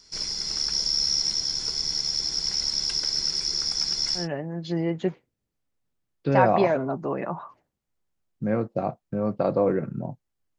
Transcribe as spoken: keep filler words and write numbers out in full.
那人直接就对啊，加扁了都有。没有砸没有砸到人吗？